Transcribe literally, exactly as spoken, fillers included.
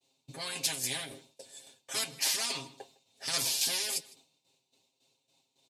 point of view, could Trump have saved